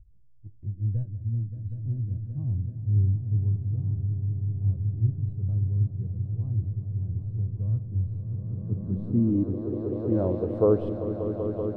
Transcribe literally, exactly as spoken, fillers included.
And that view is fully going to come through the Word of God. Uh, the entrance of thy word giveth light, and so darkness would precede, you know, the first